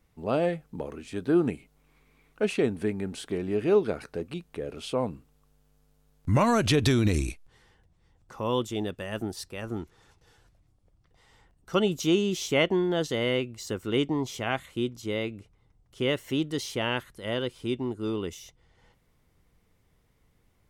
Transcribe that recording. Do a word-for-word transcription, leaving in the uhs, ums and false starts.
Le, mar is je doen niet. A shen vingem skeel je rilgach da geek er son. Mara Jaduni. Call je na bedden skedden. Connie G shedden as egg, sa vleden shach hid jeg, keer feed de shacht erg hidden gulish.